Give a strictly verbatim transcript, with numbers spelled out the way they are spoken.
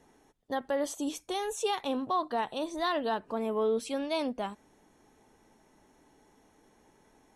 La persistencia en boca es larga con evolución lenta.